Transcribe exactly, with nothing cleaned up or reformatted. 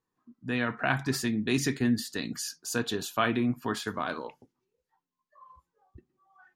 They are practicing basic instincts, such as fighting for survival.